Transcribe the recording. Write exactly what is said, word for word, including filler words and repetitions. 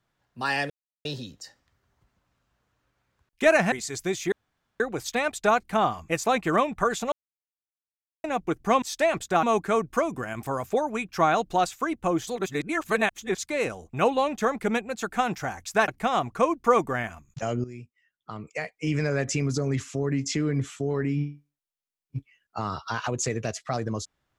Miami Heat. Get a increases this year with Stamps dot com. It's like your own personal. Sign up with promo Stamps dot com code program for a four-week trial plus free postal to near financial scale. No long-term commitments or contracts. That com code program. Ugly. Um, even though that team was only forty-two and forty, uh, I, I would say that that's probably the most